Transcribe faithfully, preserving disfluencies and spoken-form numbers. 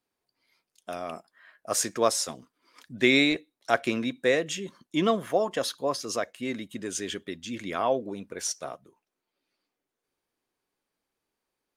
a, a situação. Dê a quem lhe pede e não volte as costas àquele que deseja pedir-lhe algo emprestado.